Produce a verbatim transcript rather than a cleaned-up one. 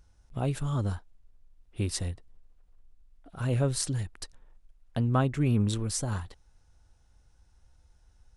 "My father," he said, "I have slept, and my dreams were sad."